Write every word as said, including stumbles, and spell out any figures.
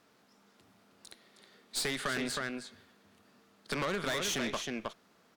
See, friends, See, friends the motivation, the motivation